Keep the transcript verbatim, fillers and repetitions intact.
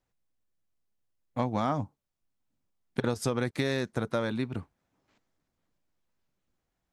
Oh, wow. Pero ¿sobre qué trataba el libro?